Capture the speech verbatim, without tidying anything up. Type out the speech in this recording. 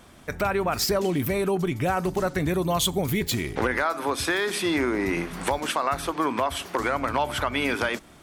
Secretário Marcelo Oliveira, obrigado por atender o nosso convite. Obrigado a vocês e, e vamos falar sobre os nossos programas Novos Caminhos aí.